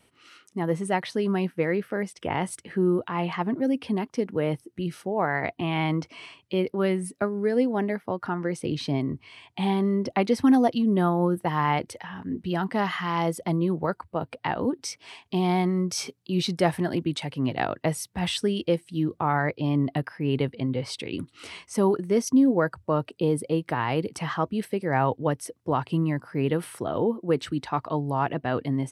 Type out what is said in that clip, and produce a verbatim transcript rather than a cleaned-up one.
Now, this is actually my very first guest who I haven't really connected with before, and it was a really wonderful conversation. And I just want to let you know that um, Bianca has a new workbook out, and you should definitely be checking it out, especially if you are in a creative industry. So this new workbook is a guide to help you figure out what's blocking your creative flow, which we talk a lot about in this